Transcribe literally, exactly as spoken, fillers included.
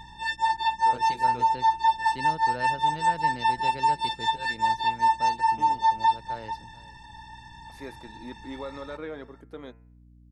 Porque cuando Toxitos. te, si no, tú la dejas en el arenero y llega el gatito y se orina encima y baila, ¿cómo, cómo saca eso? Sí, es que i- igual no la regaño porque también